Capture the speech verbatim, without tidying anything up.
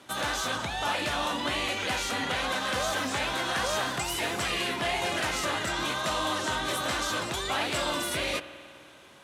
Раша, поем мы, пляшем, Made in Russia, Made in Russia. Все мы Made in Russia, никто нам не страшен, поем все.